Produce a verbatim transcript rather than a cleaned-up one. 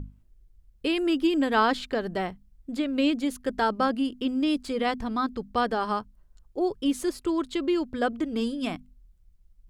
एह् मिगी नराश करदा ऐ जे में जिस कताबा गी इन्ने चिरै थमां तुप्पा दा हा, ओह् इस स्टोर च बी उपलब्ध नेईं ऐ।